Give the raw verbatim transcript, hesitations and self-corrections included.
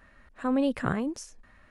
How many kinds?